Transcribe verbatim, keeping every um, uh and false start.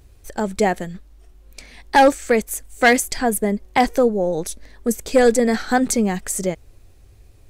of Devon. Elfrith's first husband, Ethelwald, was killed in a hunting accident.